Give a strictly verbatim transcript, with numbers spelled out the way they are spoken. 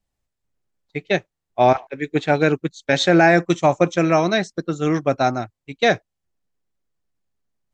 ठीक है। और कभी कुछ अगर कुछ स्पेशल आया, कुछ ऑफर चल रहा हो ना इस पे, तो जरूर बताना, ठीक है।